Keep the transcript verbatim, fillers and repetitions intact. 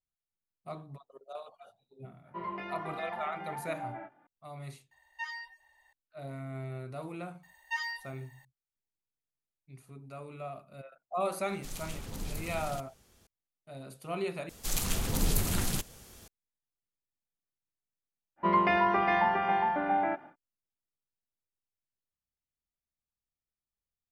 اكبر دولة اكبر دولة في العالم كمساحة. اه ماشي. آه دولة، ثانية. المفروض دولة اه آه، ثانية ثانية اللي هي آه استراليا تقريبا.